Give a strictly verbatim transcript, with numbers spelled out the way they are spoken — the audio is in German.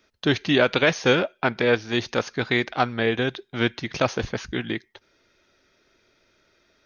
Durch die Adresse, an der sich das Gerät anmeldet, wird die Klasse festgelegt.